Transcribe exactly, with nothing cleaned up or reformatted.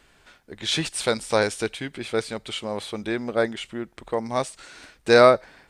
Geschichtsfenster heißt der Typ. Ich weiß nicht, ob du schon mal was von dem reingespült bekommen hast. Der